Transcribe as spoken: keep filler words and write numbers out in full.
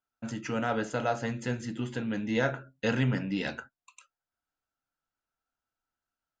garrantzitsuena bezala zaintzen zituzten mendiak, herri mendiak.